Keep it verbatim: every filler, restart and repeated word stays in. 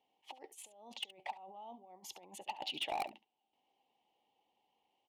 Fort Sill, Chiricahua, Warm Springs Apache Tribe.